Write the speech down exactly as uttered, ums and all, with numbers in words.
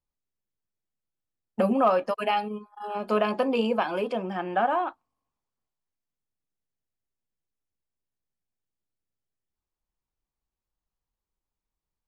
Đúng rồi, tôi đang ờ, tôi đang tính đi với bạn Lý Trần Thành đó đó.